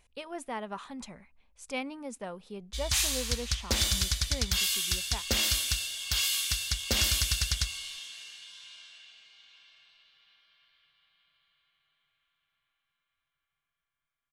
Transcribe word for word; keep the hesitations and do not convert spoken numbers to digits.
It was that of a hunter, standing as though he had just delivered a shot and was peering to see the effect.